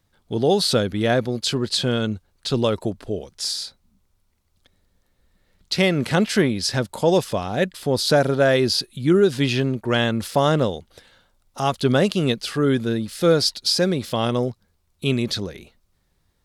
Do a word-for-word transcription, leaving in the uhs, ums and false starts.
will also be able to return to local ports. Ten countries have qualified for Saturday's Eurovision Grand Final, after making it through the first semi-final in Italy.